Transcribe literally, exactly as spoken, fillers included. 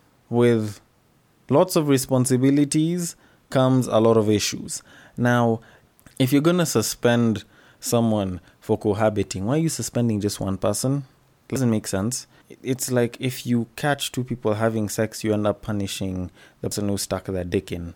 with lots of responsibilities comes a lot of issues. Now, if you're going to suspend someone for cohabiting, why are you suspending just one person? It doesn't make sense. It's like if you catch two people having sex, you end up punishing the person who stuck their dick in.